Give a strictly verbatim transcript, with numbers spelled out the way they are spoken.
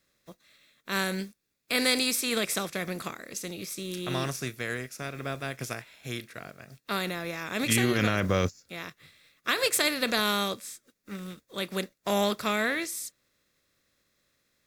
Um, and then you see like self-driving cars, and you see. I'm honestly very excited about that because I hate driving. Oh, I know. Yeah, I'm excited. You and about, I both. Yeah, I'm excited about like when all cars